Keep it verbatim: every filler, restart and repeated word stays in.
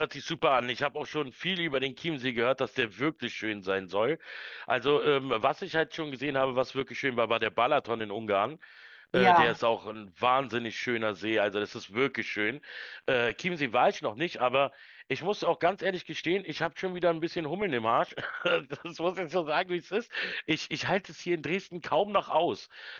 Hört sich super an. Ich habe auch schon viel über den Chiemsee gehört, dass der wirklich schön sein soll. Also, ähm, was ich halt schon gesehen habe, was wirklich schön war, war der Balaton in Ungarn. Äh, der Ja, ist auch ein wahnsinnig schöner See. Also, das ist wirklich schön. Äh, Chiemsee war ich noch nicht, aber ich muss auch ganz ehrlich gestehen, ich habe schon wieder ein bisschen Hummeln im Arsch. Das muss ich so sagen, wie es ist. Ich, ich halte es hier in Dresden kaum noch aus.